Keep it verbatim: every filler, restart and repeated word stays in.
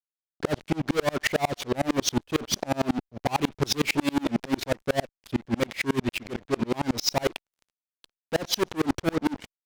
Got a few good arc shots along with some tips on body positioning and things like that, so you can make sure that you get a good line of sight. That's super important